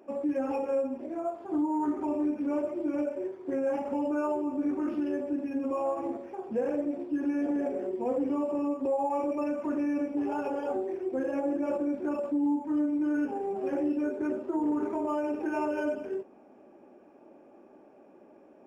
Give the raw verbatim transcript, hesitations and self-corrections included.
Wir haben Ruhe Plätze, wir kommen unsere Beschäftigten in den Wagen, längst gelegen, und ich hoffe, dass morgen mal von denen Jahre, weil er wieder das dazu bündelt, wenn ich das dazu von meinen Jahren.